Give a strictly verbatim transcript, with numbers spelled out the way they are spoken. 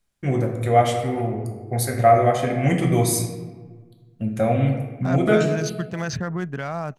Muda, porque eu acho que o concentrado, eu acho ele muito doce. Então, Ah, muda. às vezes por ter mais carboidrato